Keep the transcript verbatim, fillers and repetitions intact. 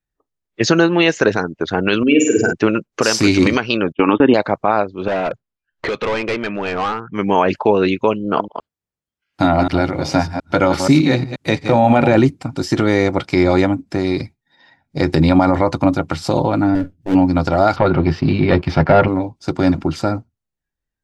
Eso no es muy estresante, o sea, no es muy estresante. Uno- por ejemplo, yo me Sí, imagino, yo no sería capaz, o sea, que otro venga y me mueva, me mueva el código, no, ah, claro, o sea, pero sí es, es como más realista, te sirve porque obviamente he tenido malos ratos con otras personas, uno que no trabaja, otro que sí, hay que sacarlo, se pueden expulsar.